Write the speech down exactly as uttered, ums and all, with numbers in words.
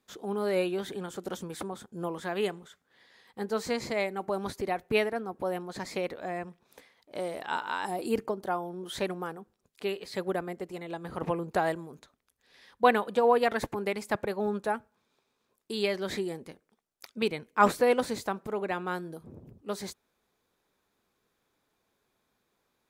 uno de ellos y nosotros mismos no lo sabíamos. Entonces eh, no podemos tirar piedras, no podemos hacer, eh, eh, a, a ir contra un ser humano que seguramente tiene la mejor voluntad del mundo. Bueno, yo voy a responder esta pregunta y es lo siguiente. Miren, a ustedes los están programando, los est-